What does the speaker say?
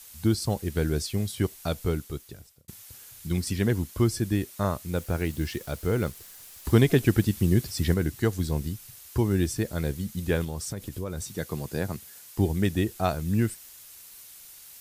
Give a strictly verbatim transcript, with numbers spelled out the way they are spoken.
deux cents évaluations sur Apple Podcast. Donc si jamais vous possédez un appareil de chez Apple, prenez quelques petites minutes, si jamais le cœur vous en dit, pour me laisser un avis, idéalement cinq étoiles ainsi qu'un commentaire, pour m'aider à mieux